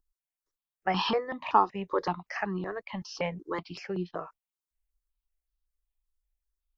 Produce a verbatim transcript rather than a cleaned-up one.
Mae hyn yn profi bod amcanion y cynllun wedi llwyddo.